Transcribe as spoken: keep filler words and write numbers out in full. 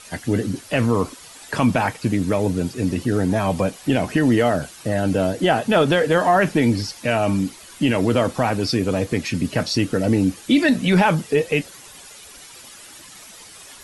would it ever come back to be relevant in the here and now? But, you know, here we are. And uh, yeah, no, there there are things, um, you know, with our privacy that I think should be kept secret. I mean, even you have it. it